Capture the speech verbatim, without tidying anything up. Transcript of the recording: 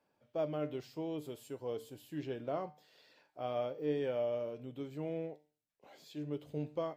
pas mal de choses sur euh, ce sujet-là. Euh, et euh, nous devions, si je ne me trompe pas,